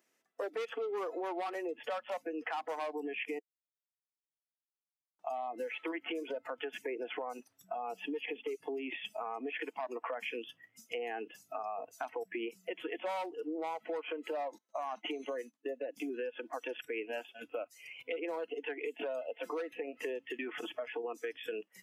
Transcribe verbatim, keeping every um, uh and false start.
But basically, we're, we're running, it starts up in Copper Harbor, Michigan. Uh, there's three teams that participate in this run. Uh, it's Michigan State Police, uh, Michigan Department of Corrections, and uh, F O P. It's it's all law enforcement uh, uh, teams right that, that do this and participate in this. And it's a it, you know it's, it's a it's a it's a great thing to, to do for the Special Olympics, and